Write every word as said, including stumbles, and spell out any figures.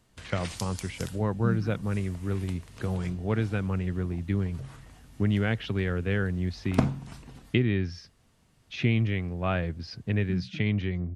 child sponsorship? Where, where is that money really going? What is that money really doing? When you actually are there and you see it is changing lives and it is changing